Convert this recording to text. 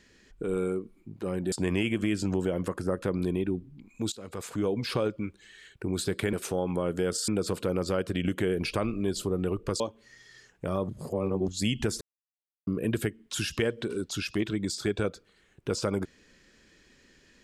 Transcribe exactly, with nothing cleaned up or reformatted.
äh, da in der Nähe gewesen, wo wir einfach gesagt haben, nee, nee, du musst einfach früher umschalten, du musst erkennen Form, weil wäre es, dass auf deiner Seite die Lücke entstanden ist, wo dann der Rückpass war, ja, vor allem sieht, dass im Endeffekt zu spät, äh, zu spät registriert hat, dass da eine